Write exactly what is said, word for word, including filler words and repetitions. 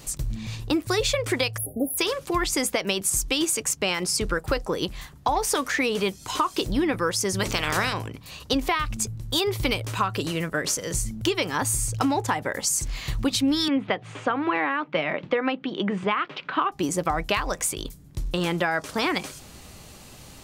Inflation predicts the same forces that made space expand super quickly also created pocket universes within our own. In fact, infinite pocket universes, giving us a multiverse, which means that somewhere out there, there might be exact copies of our galaxy and our planet.